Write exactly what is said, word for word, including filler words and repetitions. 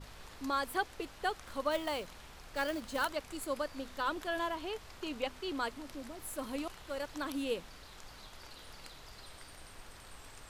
माझं पित्त खवळलंय, कारण ज्या व्यक्तीसोबत मी काम करणार आहे ती व्यक्ती माझ्यासोबत सहयोग करत नाहीये.